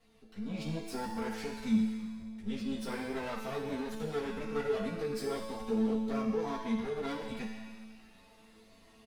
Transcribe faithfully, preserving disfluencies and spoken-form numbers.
Knižnica pre všetkých. Knižnica vybrala farby vo v pripravila v intenciách tohto mota bohatý program, i keď